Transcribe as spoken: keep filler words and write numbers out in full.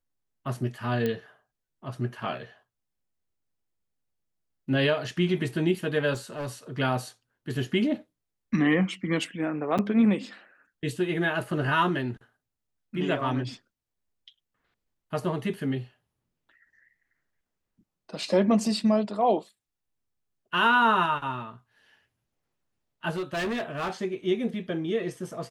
Aus Metall. Aus Metall. Naja, Spiegel bist du nicht, weil der wäre aus, aus Glas. Bist du ein Spiegel? Nee, Spiegel, Spiegel an der Wand bin ich nicht. Bist du irgendeine Art von Rahmen? Bilderrahmen? Nee, hast du noch einen Tipp für mich? Da stellt man sich mal drauf. Ah, also deine Ratschläge irgendwie bei mir ist es aus